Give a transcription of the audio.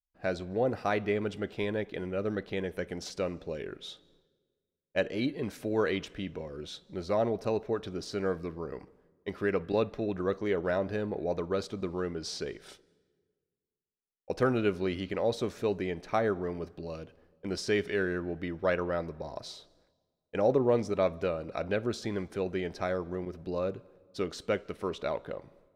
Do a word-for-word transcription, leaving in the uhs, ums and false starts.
has one high damage mechanic and another mechanic that can stun players. At eight and four H P bars, Nazan will teleport to the center of the room and create a blood pool directly around him while the rest of the room is safe. Alternatively, he can also fill the entire room with blood, and the safe area will be right around the boss. In all the runs that I've done, I've never seen him fill the entire room with blood, so expect the first outcome.